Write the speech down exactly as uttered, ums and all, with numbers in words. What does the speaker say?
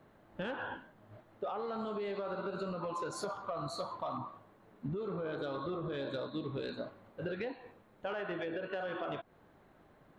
হ্যাঁ, তো আল্লাহ নবী এবাদতের জন্য বলছে সফকান সফকান, দূর হয়ে যাও, দূর হয়ে যাও, দূর হয়ে যাও, এদেরকে তাড়াই দিবে, এদেরকে আর ওই পানি